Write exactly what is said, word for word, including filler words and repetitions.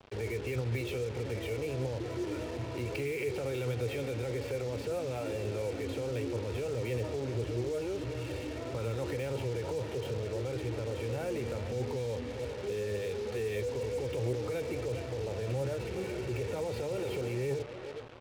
de que tiene un viso de proteccionismo y que esta reglamentación tendrá que ser basada en lo que son la información, los bienes públicos uruguayos, para no generar sobrecostos en el comercio internacional y tampoco eh, de costos burocráticos por las demoras, y que está basado en la solidez